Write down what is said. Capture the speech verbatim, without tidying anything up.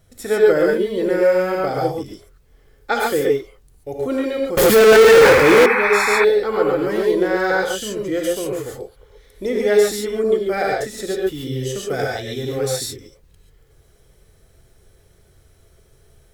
tire ni nyinaa ba bi afei okuni ne kofere e wiase amanaman nyinaa asundue sonfo ni wiase mu nipa atitire pii so ba ye no asibi